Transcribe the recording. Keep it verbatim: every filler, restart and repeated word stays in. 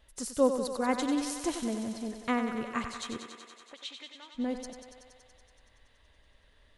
The stork was gradually stiffening into an angry attitude, but she did not notice it.